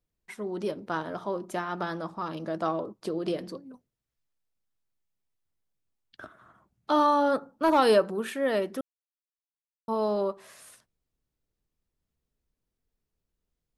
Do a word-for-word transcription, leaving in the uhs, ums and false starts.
是五点半，然后加班的话应该到九点左右。呃，那倒也不是诶，就哦，